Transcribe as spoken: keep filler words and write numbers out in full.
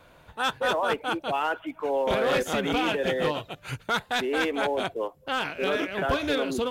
Però è simpatico, però è simpatico. Sì, molto. Ah, eh, un po' ne, sono